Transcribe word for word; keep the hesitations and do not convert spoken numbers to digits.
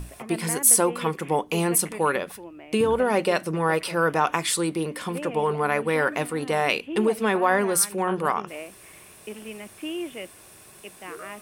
because it's so comfortable and supportive. The older I get, the more I care about actually being comfortable in what I wear every day. And with my wireless form bra,